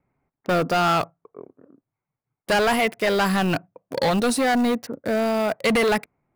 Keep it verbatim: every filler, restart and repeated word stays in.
Tota, tällä hetkellähän on tosiaan niitä ö, edellä